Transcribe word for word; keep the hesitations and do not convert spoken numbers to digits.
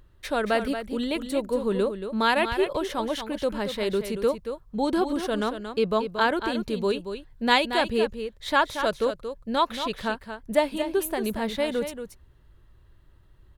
সর্বাধিক উল্লেখযোগ্য হল মারাঠি ও সংস্কৃত ভাষায় রচিত বুধভূষণম এবং আরও তিনটি বই, নায়িকাভেদ, সাতশতক, নখশিখা, যা হিন্দুস্তানি ভাষায় রচিত।